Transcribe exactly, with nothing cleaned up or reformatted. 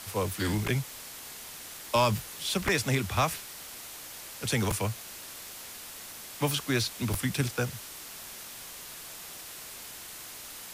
for at flyve, ikke? Og så blev jeg sådan helt paf. Jeg tænker, hvorfor? Hvorfor skulle jeg sådan på flytilstand?